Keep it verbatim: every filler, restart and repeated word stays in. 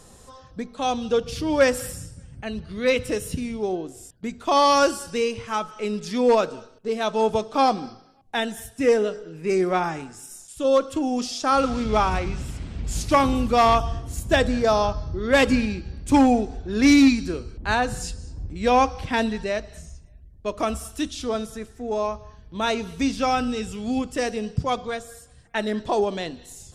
become the truest and greatest heroes because they have endured, they have overcome, and still they rise. So too shall we rise, stronger, steadier, ready to lead. As your candidate for constituency four, my vision is rooted in progress and empowerment.